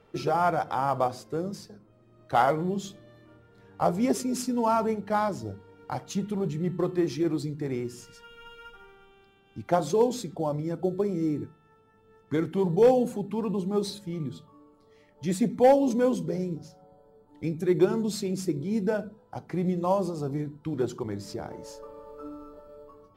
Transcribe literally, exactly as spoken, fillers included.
desejara a abastança, Carlos havia se insinuado em casa a título de me proteger os interesses. E casou-se com a minha companheira. Perturbou o futuro dos meus filhos. Dissipou os meus bens, entregando-se em seguida a criminosas aventuras comerciais.